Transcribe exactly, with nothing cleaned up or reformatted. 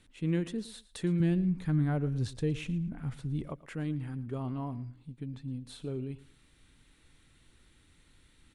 She noticed two men coming out of the station after the up train had gone on. He continued slowly.